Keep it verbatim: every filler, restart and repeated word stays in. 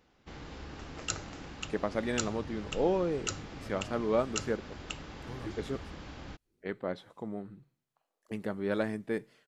Que pasa alguien en la moto y uno, ¡oye! Se va saludando, ¿cierto? Eso, epa, eso es común. En cambio ya la gente